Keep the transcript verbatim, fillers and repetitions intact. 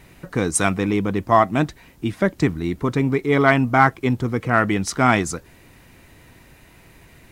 workers and the Labour Department, effectively putting the airline back into the Caribbean skies.